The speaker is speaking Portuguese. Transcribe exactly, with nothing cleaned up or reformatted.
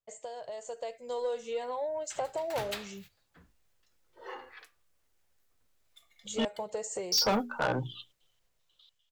esta, essa tecnologia não está tão longe de acontecer. Só, cara.